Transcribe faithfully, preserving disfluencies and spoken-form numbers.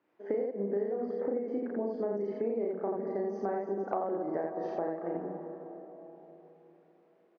In Bildungspolitik muss man sich Medienkompetenz meistens autodidaktisch beibringen.